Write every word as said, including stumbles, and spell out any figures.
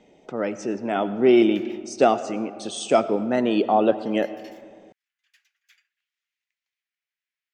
operators now really starting to struggle. Many are looking at